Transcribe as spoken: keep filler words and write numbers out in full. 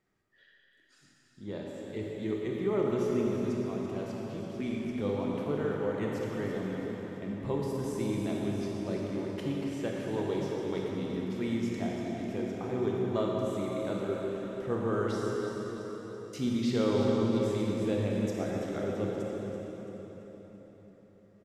Yes, if you if you are listening to this podcast, would you please go on Twitter or Instagram and post the scene that was like your kink sexual awakening, and please tag me, because I would love to see the other perverse T V show movie scenes that have inspired you. I would love to see